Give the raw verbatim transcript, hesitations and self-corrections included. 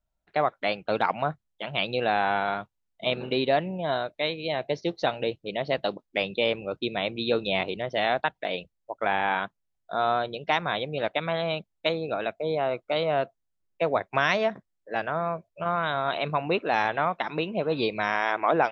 cái bật đèn tự động á, chẳng hạn như là em đi đến ờ, cái cái trước sân đi thì nó sẽ tự bật đèn cho em, rồi khi mà em đi vô nhà thì nó sẽ tắt đèn. Hoặc là ờ, những cái mà giống như là cái máy, cái gọi là cái ờ, cái ờ, cái quạt máy á, là nó nó ờ, em không biết là nó cảm biến theo cái gì mà mỗi lần